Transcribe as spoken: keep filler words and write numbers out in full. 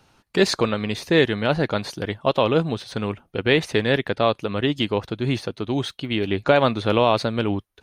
Keskkonnaministeeriumi asekantsleri Ado Lõhmuse sõnul peab Eesti Energia taotlema Riigikohtu tühistatud uus Kiviõli kaevanduse loa asemel uut.